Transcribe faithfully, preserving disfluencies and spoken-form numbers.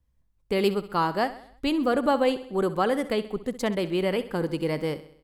தெளிவுக்காக, பின்வருபவை ஒரு வலது கை குத்துச்சண்டை வீரரைக் கருதுகிறது.